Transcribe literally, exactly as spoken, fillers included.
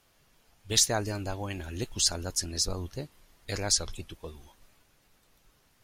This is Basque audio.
Beste aldean dagoena lekuz aldatzen ez badute, erraz aurkituko dugu.